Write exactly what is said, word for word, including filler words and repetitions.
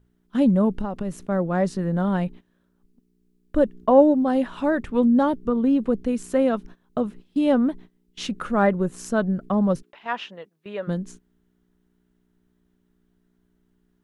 I know Papa is far wiser than I. But, oh, my heart will not believe what they say of, of him," she cried with sudden, almost passionate vehemence.